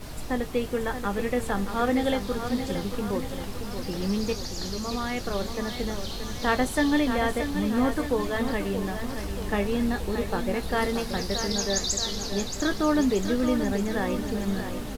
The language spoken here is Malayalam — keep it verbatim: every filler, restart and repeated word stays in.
സ്ഥലത്തേക്കുള്ള അവരുടെ സംഭാവനകളെ കുറിച്ചും ചിന്തിക്കുമ്പോൾ ടീമിന്റെ സുഗമമായ പ്രവർത്തനത്തിന് തടസ്സങ്ങളില്ലാതെ മുന്നോട്ടു പോകാൻ കഴിയുന്ന കഴിയുന്ന ഒരു പകരക്കാരനെ കണ്ടെത്തുന്നത് എത്രത്തോളം വെല്ലുവിളി നിറഞ്ഞതായിരിക്കുമെന്ന്